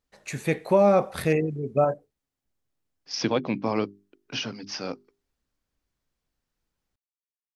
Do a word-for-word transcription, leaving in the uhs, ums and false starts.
Tu fais quoi après le bac? C'est vrai qu'on parle jamais de ça.